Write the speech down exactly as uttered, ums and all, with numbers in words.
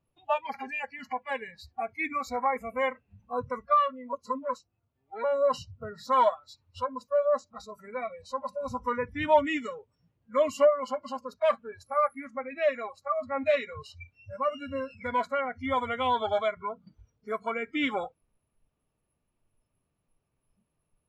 Vamos coller aquí os papeles. Aquí non se vai facer altercado ningún. Somos todos persoas. Somos todos a sociedade. Somos todos o colectivo unido. Non só somos os transportes. Están aquí os mariñeiros, están os gandeiros. E vamos de demostrar aquí ao delegado do goberno que o colectivo